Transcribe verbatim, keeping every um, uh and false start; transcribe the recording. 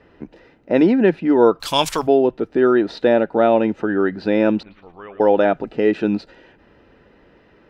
And even if you are comfortable with the theory of static routing for your exams and for real-world applications,